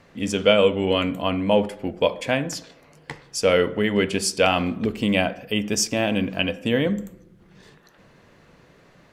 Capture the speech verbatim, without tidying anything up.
is available on, on multiple blockchains. So we were just um, looking at Etherscan and, and Ethereum.